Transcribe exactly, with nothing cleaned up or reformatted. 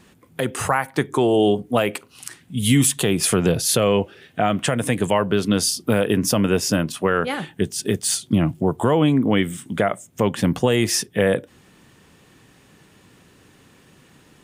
a practical like use case for this. So I'm trying to think of our business uh, in some of this sense where yeah. it's, it's, you know, we're growing. We've got folks in place at